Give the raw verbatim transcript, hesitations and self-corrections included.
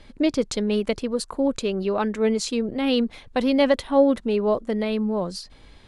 admitted to me that he was courting you under an assumed name, but he never told me what the name was.